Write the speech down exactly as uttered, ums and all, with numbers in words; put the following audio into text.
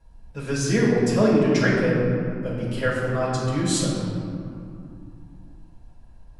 The vizier will tell you to drink it, but be careful not to do so.